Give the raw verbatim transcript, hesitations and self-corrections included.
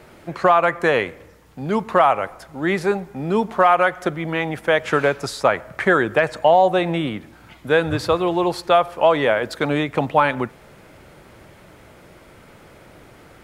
Product A, new product. Reason, new product to be manufactured at the site, period. That's all they need. Then this other little stuff, oh yeah, it's going to be compliant with